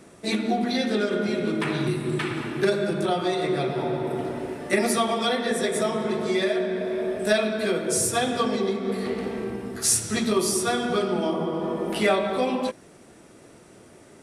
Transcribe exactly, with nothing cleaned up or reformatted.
Ils oubliaient de leur dire de prier, de, de travailler également. Et nous avons donné des exemples hier, tels que Saint Dominique, plutôt Saint Benoît, qui a contribué